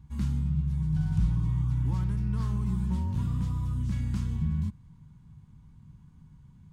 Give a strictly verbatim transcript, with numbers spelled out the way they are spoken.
Wanna know you more.